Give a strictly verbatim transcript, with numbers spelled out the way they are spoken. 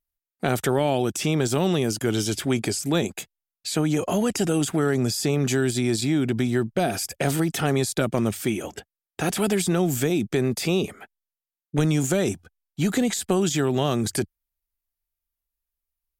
After all, a team is only as good as its weakest link, so you owe it to those wearing the same jersey as you to be your best every time you step on the field. That's why there's no vape in team. When you vape, you can expose your lungs to